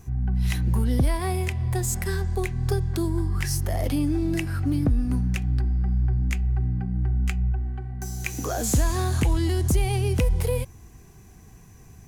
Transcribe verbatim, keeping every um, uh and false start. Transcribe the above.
Гуляет тоска, будто дух старинных минут. Глаза у людей ветры.